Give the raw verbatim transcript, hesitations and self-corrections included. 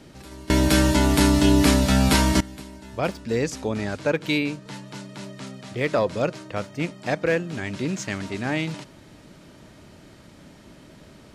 Birth place cornea Turki. Date of birth thirteen April nineteen seventy nine.